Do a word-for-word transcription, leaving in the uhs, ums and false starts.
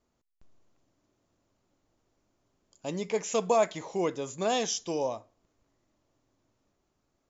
они как собаки ходят знаешь что